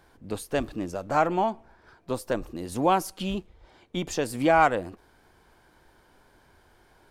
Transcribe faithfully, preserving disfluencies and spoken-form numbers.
dostępny za darmo, dostępny z łaski i przez wiarę.